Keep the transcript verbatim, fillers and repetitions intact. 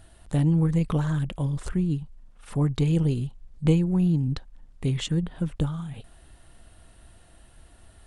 Then were they glad all three, for daily they weened they should have died.